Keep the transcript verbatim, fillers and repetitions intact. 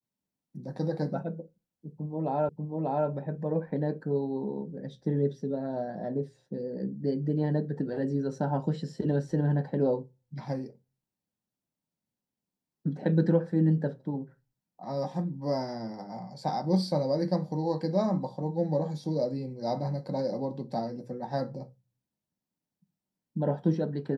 ده كده كده. بحب في مول العرب في مول العرب بحب أروح هناك وأشتري لبس بقى، ألف الد- الدنيا هناك بتبقى لذيذة صح. أخش السينما السينما هناك حلوة أوي. دي حقيقة. بتحب تروح فين أنت في طول؟ أنا بحب آه، ساعة- بص أنا بقالي كام خروجة كده بخرجهم، بروح السوق القديم، القعدة هناك رايقة برضو، بتاع اللي في الرحاب ده. ما رحتوش قبل كده.